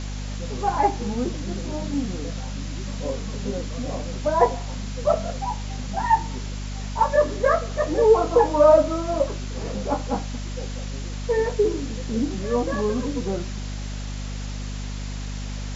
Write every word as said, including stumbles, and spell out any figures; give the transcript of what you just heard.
Vai, vai. A minha cachorra tá voando. Meu amor,